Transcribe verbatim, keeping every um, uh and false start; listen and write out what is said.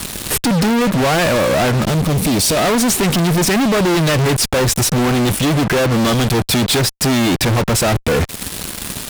to do it? Why? Oh, I'm, I'm confused. So I was just thinking, if there's anybody in that headspace this morning, if you could grab a moment or two just to, to help us out there.